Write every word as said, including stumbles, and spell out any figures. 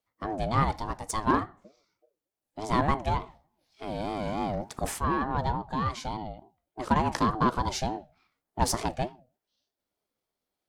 המדינה לטובת הצבא, וזה עבד גם. תקופה מאוד ארוכה של, יכול להגיד לך ארבעה חודשים, לא שחיתי.